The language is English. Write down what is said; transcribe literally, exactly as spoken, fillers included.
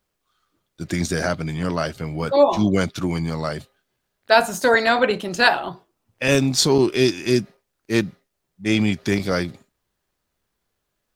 the things that happened in your life and what cool. you went through in your life. That's a story nobody can tell. And so it it it made me think, like,